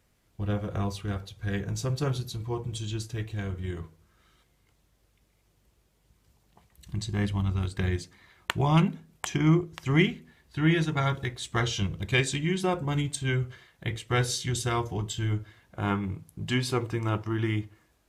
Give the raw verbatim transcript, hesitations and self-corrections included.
whatever else we have to pay. And sometimes it's important to just take care of you. And today's one of those days. One, two, three. Three is about expression. Okay, so use that money to express yourself or to um, do something that really